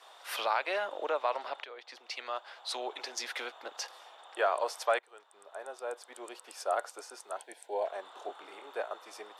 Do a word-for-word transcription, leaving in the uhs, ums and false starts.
Frage oder warum habt ihr euch diesem Thema so intensiv gewidmet? Ja, aus zwei Gründen. Einerseits, wie du richtig sagst, das ist nach wie vor ein Problem. Der Antisemitismus